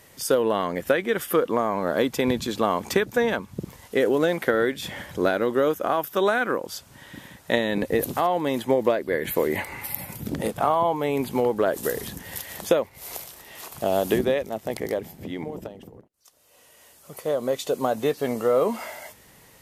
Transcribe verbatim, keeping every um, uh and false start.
so long. If they get a foot long or eighteen inches long, tip them. It will encourage lateral growth off the laterals. And it all means more blackberries for you. It all means more blackberries. So, uh, do that, and I think I got a few more things for you. Okay, I mixed up my dip and grow.